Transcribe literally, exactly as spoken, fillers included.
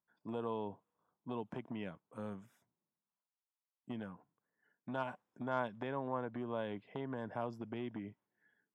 little little pick me up of, you know, not not they don't want to be like, hey man, how's the baby?